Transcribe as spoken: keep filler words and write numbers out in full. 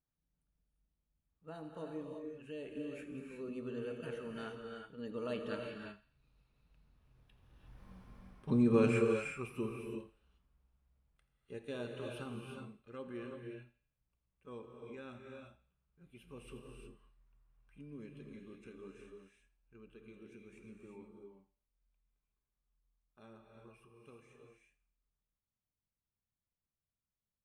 Wam powiem, że już nikogo nie będę zapraszał na żadnego lajta, ponieważ po prostu jak ja to sam, sam robię, to ja w jakiś sposób pilnuję takiego czegoś, żeby takiego czegoś nie było. A po prostu ktoś